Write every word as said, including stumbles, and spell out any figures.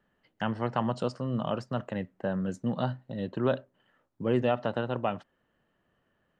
يعني اتفرجت على الماتش اصلا، ارسنال كانت مزنوقه آه، طول الوقت، وباريس ضيعت بتاع تلاتة اربعة.